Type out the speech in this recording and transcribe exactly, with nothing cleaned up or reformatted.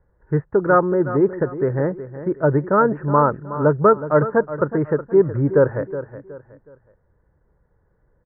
Histogram में देख सकते हैं कि अधिकांश मान लगभग अड़सठ प्रतिशत के भीतर है।